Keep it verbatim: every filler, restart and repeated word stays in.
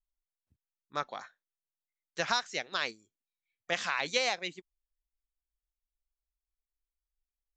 มากกว่าจะพากย์เสียงใหม่ไปขายแยกใน